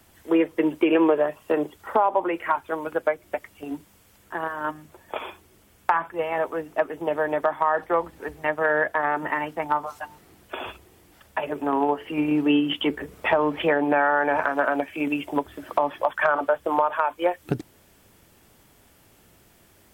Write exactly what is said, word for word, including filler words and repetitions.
we have been dealing with this since probably Catherine was about sixteen. Um, back then, it was it was never, never hard drugs. It was never um, anything other than, I don't know, a few wee stupid pills here and there, and a, and a, and a few wee smokes of, of, of cannabis and what have you. But